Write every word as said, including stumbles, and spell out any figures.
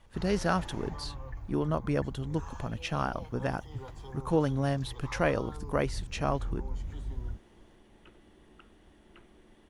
For days afterwards, you will not be able to look upon a child without recalling Lamb's portrayal of the grace of childhood.